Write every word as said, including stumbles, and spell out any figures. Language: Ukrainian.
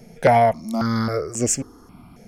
за